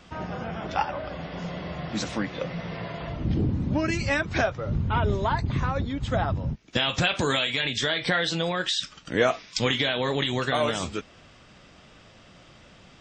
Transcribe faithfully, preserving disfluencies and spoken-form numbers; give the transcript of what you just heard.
I don't know. He's a freak, though. Woody and Pepper, I like how you travel. Now, Pepper, uh, you got any drag cars in the works? Yeah. What do you got? What, what are you working oh, on now?